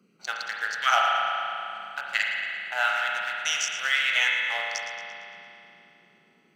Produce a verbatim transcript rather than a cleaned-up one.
Speakers. Wow. Okay. Um, these three and I'll just